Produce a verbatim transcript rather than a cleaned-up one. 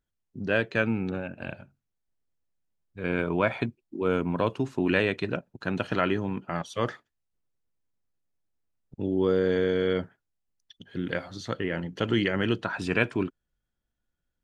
ده كان آه، آه، واحد ومراته في ولاية كده، وكان داخل عليهم إعصار. والإعصار يعني ابتدوا يعملوا تحذيرات